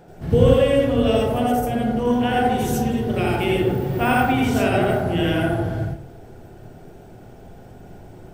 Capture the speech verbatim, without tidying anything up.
Boleh melafazkan doa di sujud terakhir, tapi syaratnya